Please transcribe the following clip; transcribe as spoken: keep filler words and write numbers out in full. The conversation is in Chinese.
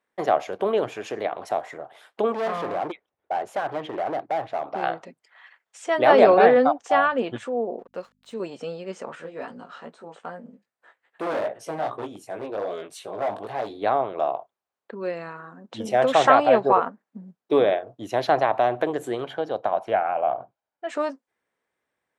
半小时，冬令时是两个小时，冬天是两点上班，夏天是两点半上班。对对，现在有的人家里住的就已经一个小时远了，还做饭。对，现在和以前那种情况不太一样了。对啊，以前上下班就对，以前上下班蹬个自行车就到家了。那时候